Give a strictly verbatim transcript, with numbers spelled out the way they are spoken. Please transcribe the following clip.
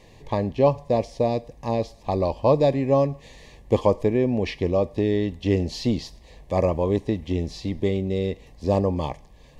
پنجاه درصد از طلاق‌ها در ایران به خاطر مشکلات جنسی است و روابط جنسی بین زن و مرد.